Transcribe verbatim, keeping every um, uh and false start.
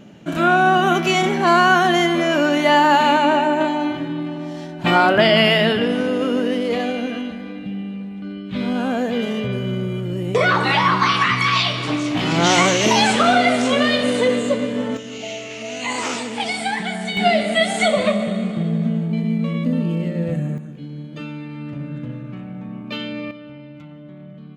Broken hallelujah, hallelujah, hallelujah, hallelujah.